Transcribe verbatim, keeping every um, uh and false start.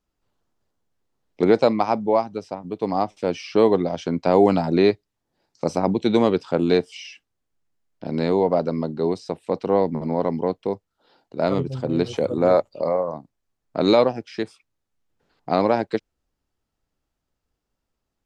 لغاية أما حب واحدة صاحبته معاه في الشغل عشان تهون عليه، فصاحبته دي ما بتخلفش. يعني هو بعد ما اتجوزها بفترة من ورا مراته، لا ما برضه ما بتخلفش، قال لا بتخلفش. اه، قال لا روح اكشف. انا رايح اكشف.